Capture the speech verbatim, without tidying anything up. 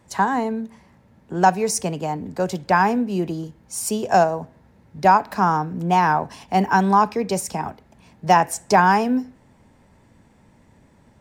time. Love your skin again. Go to dime beauty co dot com now and unlock your discount. That's Dime